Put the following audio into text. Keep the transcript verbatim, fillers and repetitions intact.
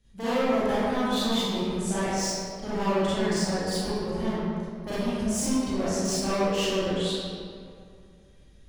Though at that conversation be concise, and while returning sight to speak with him, that he concede to us his scarlet shoulders.